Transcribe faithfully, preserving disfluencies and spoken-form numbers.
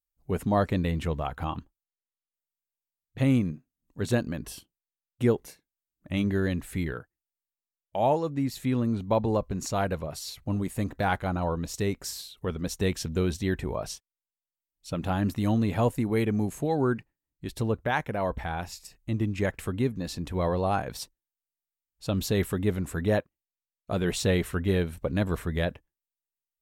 with mark and angel dot com. Pain, resentment, guilt, anger, and fear. All of these feelings bubble up inside of us when we think back on our mistakes or the mistakes of those dear to us. Sometimes the only healthy way to move forward is to look back at our past and inject forgiveness into our lives. Some say forgive and forget. Others say forgive but never forget.